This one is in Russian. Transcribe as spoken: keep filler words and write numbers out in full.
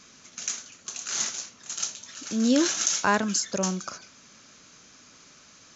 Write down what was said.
нил армстронг